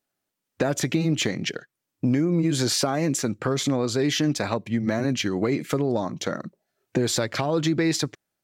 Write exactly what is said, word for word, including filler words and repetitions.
That's a game changer. Noom uses science and personalization to help you manage your weight for the long term. Their psychology-based approach